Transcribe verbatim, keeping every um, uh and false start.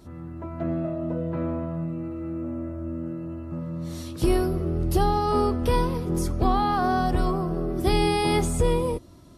You don't get what all this is.